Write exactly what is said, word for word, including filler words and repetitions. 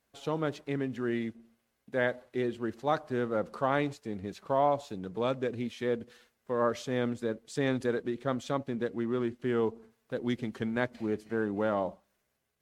so much imagery that is reflective of Christ and his cross and the blood that he shed for our sins, that sins that it becomes something that we really feel that we can connect with very well.